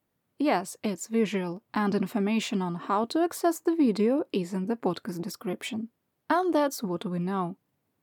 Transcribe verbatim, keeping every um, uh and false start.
Yes, it's visual, and information on how to access the video is in the podcast description. And that's what we know.